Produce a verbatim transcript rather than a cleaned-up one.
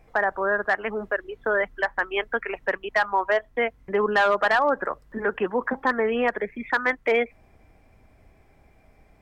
para poder darles un permiso de desplazamiento que les permita moverse de un lado para otro. Lo que busca esta medida precisamente es